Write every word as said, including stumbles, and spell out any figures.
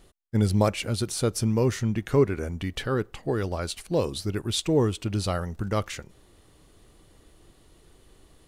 inasmuch as it sets in motion decoded and deterritorialized flows that it restores to desiring production.